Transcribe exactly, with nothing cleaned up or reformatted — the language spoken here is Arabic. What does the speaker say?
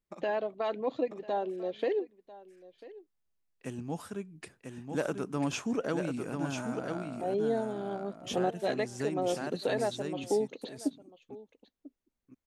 تعرف بقى المخرج بتاع الفيلم؟ المخرج. لا، ده, ده مشهور قوي. ده, ده مشهور قوي. ايوه، انا مش انا عارف انا بسألك ازاي مش عارف انا سؤال عشان ازاي مشهور. نسيت اسمه.